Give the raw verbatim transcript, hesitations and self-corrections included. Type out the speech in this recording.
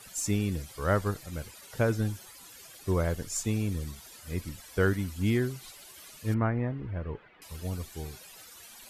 seen in forever. I met a cousin who I haven't seen in maybe thirty years in Miami. Had a, a wonderful